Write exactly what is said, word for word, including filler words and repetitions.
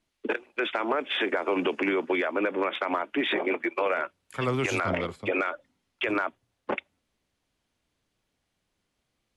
Δεν, δεν σταμάτησε καθόλου το πλοίο που για μένα έπρεπε να σταματήσει εκείνη την ώρα. Καλά, και, να, και, να, και να